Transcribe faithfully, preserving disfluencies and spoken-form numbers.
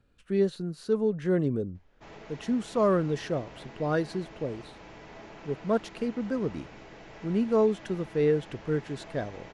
Striesson's civil journeyman, the true czar in the shop, supplies his place with much capability when he goes to the fairs to purchase cattle.